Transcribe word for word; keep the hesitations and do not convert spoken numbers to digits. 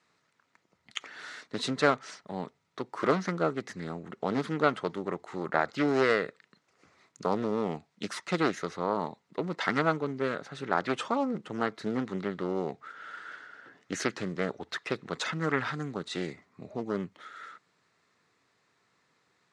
근데 진짜 어 또 그런 생각이 드네요. 우리 어느 순간 저도 그렇고 라디오에 너무 익숙해져 있어서 너무 당연한 건데 사실 라디오 처음 정말 듣는 분들도 있을 텐데 어떻게 뭐 참여를 하는 거지 뭐 혹은